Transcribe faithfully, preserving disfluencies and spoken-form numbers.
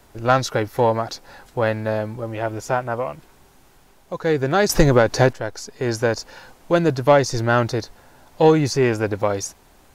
landscape format when um, when we have the sat nav on. Okay, the nice thing about Tetrax is that when the device is mounted, all you see is the device.